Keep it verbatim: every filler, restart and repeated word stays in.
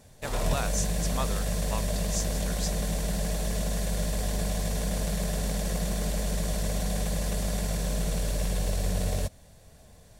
Nevertheless, his mother loved his sisters.